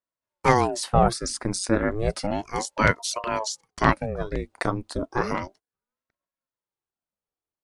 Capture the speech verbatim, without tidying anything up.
Elling's forces consider mutiny as Lancelot's attacking the League come to a head.